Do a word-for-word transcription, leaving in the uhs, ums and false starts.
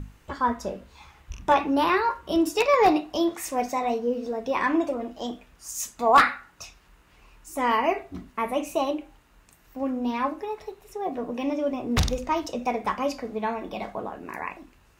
hard to. But now, instead of an ink switch that I usually do, I'm going to do an ink splat. So, as I said, for now we're going to click this away, but we're going to do it in this page instead of that page because we don't want to get it all over my writing.